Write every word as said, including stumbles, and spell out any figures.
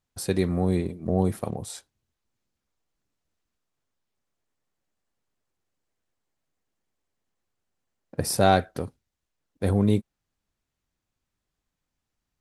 Serie muy, muy famosa. Exacto. Es un ic-